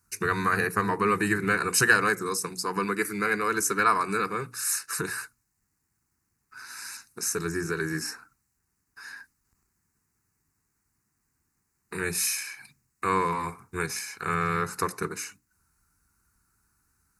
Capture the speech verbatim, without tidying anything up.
مش مجمع يعني، فاهم؟ عقبال ما بيجي في دماغي، انا بشجع يونايتد اصلا، بس عقبال ما جه في دماغي ان هو لسه بيلعب عندنا، فاهم؟ بس لذيذه لذيذه. ماشي. اه ماشي، آه اخترت يا باشا.